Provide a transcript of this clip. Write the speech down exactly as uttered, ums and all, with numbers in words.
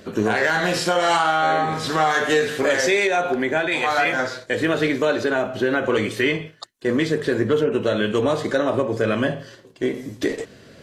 Εσύ, άκου Μιχάλη, εσύ, εσύ μας έχεις βάλει σε ένα, σε ένα υπολογιστή και εμείς ξεδιπλώσαμε το ταλέντο μας και κάναμε αυτό που θέλαμε και, και...